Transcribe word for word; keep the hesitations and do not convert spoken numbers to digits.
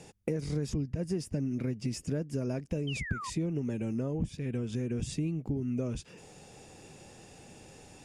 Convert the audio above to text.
Els resultats estan registrats a l'acta d'inspecció número nou zero zero cinc un dos.